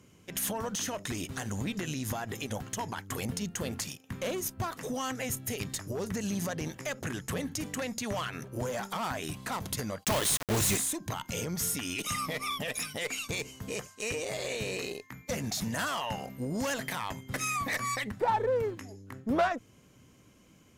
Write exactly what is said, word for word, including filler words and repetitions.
It followed shortly and we delivered in October twenty twenty. Ace Park One Estate was delivered in April twenty twenty-one, where I, Captain Otosh, was your super M C. And now, welcome. Karibu.